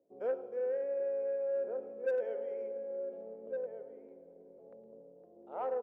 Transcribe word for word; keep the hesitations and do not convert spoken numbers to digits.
a very, very out of